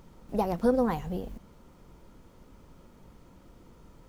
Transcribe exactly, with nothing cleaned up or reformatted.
อยากอยากเพิ่มตรงไหนคะพี่